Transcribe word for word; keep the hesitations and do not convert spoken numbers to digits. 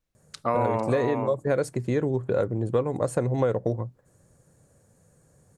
اه فبتلاقي ان هو اه. فيها ناس كتير، وبتبقى بالنسبه لهم اسهل ان هم يروحوها.